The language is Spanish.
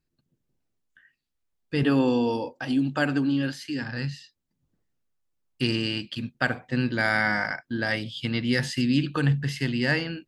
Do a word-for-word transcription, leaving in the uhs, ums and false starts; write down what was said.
pero hay un par de universidades eh, que imparten la, la ingeniería civil con especialidad en